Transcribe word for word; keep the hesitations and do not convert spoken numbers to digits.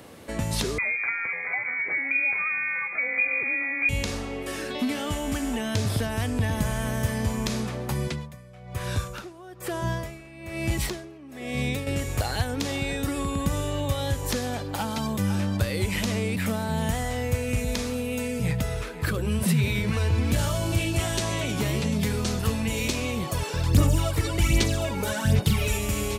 เหงามันนานแสนนานหัวใจฉันมีแต่ไม่รู้ว่าจะเอาไปให้ใครคนที่มันเหงาง่ายๆยังอยู่ตรงนี้ตัวคนเดียวมากี่